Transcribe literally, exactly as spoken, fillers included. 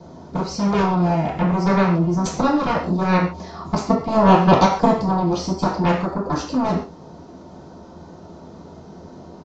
профессиональное образование бизнес-тренера. Я поступила в открытый университет Марка Кукушкина.